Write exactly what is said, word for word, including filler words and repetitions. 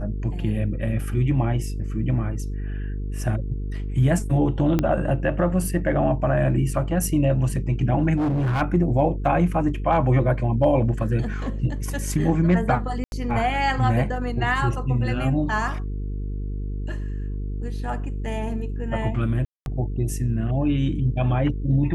sabe? Porque é, é frio demais, é frio demais, sabe? E assim, o outono dá até para você pegar uma praia ali, só que é assim, né? Você tem que dar um mergulho rápido, voltar e fazer tipo, ah, vou jogar aqui uma bola, vou fazer, se Fazer um movimentar, polichinelo, um né? abdominal Porque para senão, complementar o choque térmico, para né? complementar, porque senão, e, e ainda mais muito